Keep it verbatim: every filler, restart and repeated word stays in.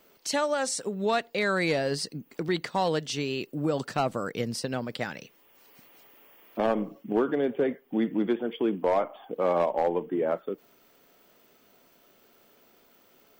Tell us what areas Recology will cover in Sonoma County. Um, we're going to take, we, we've essentially bought uh, all of the assets